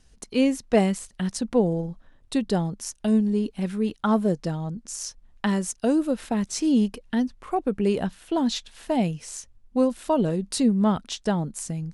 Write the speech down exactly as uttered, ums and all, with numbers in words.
It is best at a ball to dance only every other dance, as over-fatigue and probably a flushed face will follow too much dancing.